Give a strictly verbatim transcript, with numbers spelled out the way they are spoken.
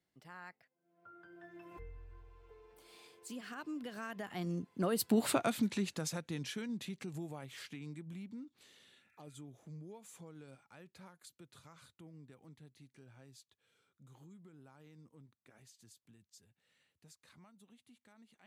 Guten Tag. Sie haben gerade ein neues Buch veröffentlicht. Das hat den schönen Titel »Wo war ich stehen geblieben?« Also humorvolle Alltagsbetrachtung. Der Untertitel heißt »Grübeleien und Geistesblitze«. Das kann man so richtig gar nicht